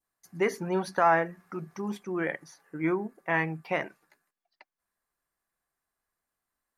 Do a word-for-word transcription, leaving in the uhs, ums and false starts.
this new style to two students, Ryu and Ken.